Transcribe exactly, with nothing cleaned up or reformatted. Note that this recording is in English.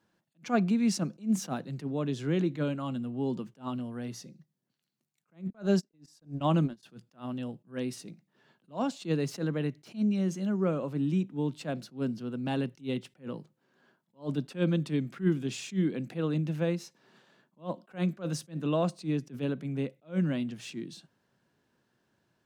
and try to give you some insight into what is really going on in the world of downhill racing. Crank Brothers is synonymous with downhill racing. Last year, they celebrated ten years in a row of elite world champs wins with a Mallet D H pedal. While determined to improve the shoe and pedal interface, well, Crank Brothers spent the last two years developing their own range of shoes.